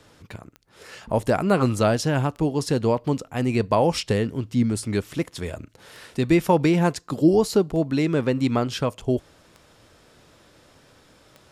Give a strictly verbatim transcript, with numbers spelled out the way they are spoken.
kann. Auf der anderen Seite hat Borussia Dortmund einige Baustellen und die müssen geflickt werden. Der B V B hat große Probleme, wenn die Mannschaft hoch